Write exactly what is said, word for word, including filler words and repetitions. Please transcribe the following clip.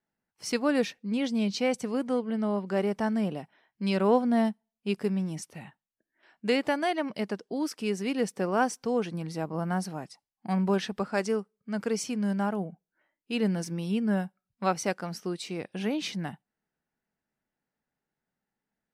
Всего лишь нижняя часть выдолбленного в горе тоннеля, неровная и каменистая. Да и тоннелем этот узкий извилистый лаз тоже нельзя было назвать. Он больше походил на крысиную нору. Или на змеиную. Во всяком случае, женщина,